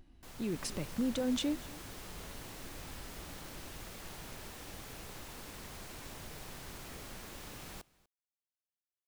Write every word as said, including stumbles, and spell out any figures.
You expect me, don't you?